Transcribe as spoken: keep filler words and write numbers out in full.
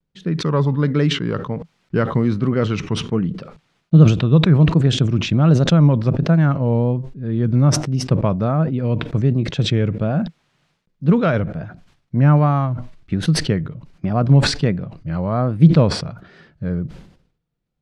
tej coraz odleglejszej, jaką, jaką jest druga Rzeczpospolita. No dobrze, to do tych wątków jeszcze wrócimy, ale zacząłem od zapytania o jedenastego listopada i o odpowiednik trzeciej R P. Druga R P miała Piłsudskiego, miała Dmowskiego, miała Witosa.